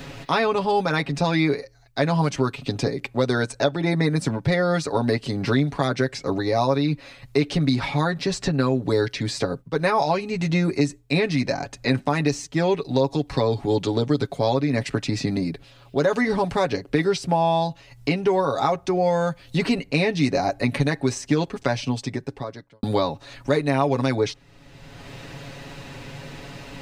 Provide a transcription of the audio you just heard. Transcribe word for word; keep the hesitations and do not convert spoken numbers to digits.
I own a home, and I can tell you, I know how much work it can take. Whether it's everyday maintenance and repairs or making dream projects a reality, it can be hard just to know where to start. But now all you need to do is Angie that and find a skilled local pro who will deliver the quality and expertise you need. Whatever your home project, big or small, indoor or outdoor, you can Angie that and connect with skilled professionals to get the project done well. Right now, one of my wish